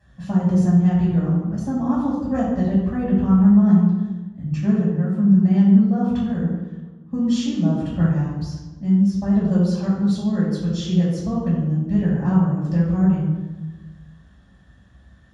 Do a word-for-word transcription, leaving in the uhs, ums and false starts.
defied this unhappy girl by some awful threat that had preyed upon her mind, and driven her from the man who loved her, whom she loved perhaps, in spite of those heartless words which she had spoken in the bitter hour of their parting.